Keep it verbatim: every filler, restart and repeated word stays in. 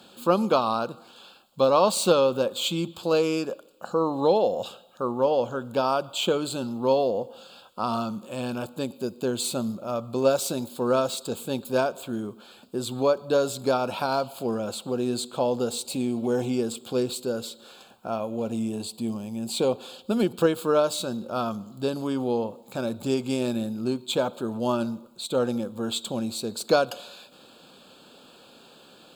from God, but also that she played her role, her role, her God-chosen role. Um, and I think that there's some uh, blessing for us to think that through, is what does God have for us, what he has called us to, where he has placed us, uh, what he is doing. And so let me pray for us, and um, then we will kind of dig in in Luke chapter one, starting at verse twenty-six. God,